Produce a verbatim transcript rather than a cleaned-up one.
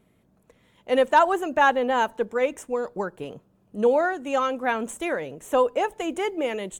And if that wasn't bad enough, the brakes weren't working, nor the on-ground steering. So if they did manage